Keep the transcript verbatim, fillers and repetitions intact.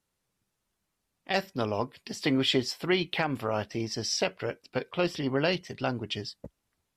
Ethnologue distinguishes three Kam varieties as separate but closely related languages.